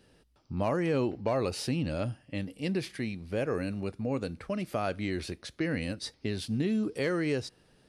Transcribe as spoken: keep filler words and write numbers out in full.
Mario Barlacina, an industry veteran with more than twenty-five years experience, is new area